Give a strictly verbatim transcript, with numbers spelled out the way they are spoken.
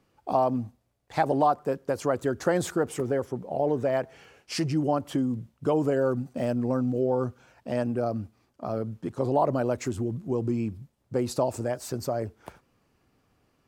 um, have a lot that, that's right there. Transcripts are there for all of that. Should you want to go there and learn more, and um, uh, because a lot of my lectures will, will be based off of that, since I